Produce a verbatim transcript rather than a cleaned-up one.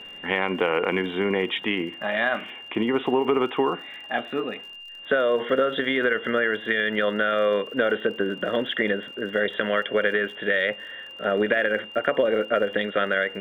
and uh, a new Zune H D. I am. Can you give us a little bit of a tour? Absolutely. So for those of you that are familiar with Zune, you'll know notice that the, the home screen is, is very similar to what it is today. Uh, we've added a, a couple of other things on there I can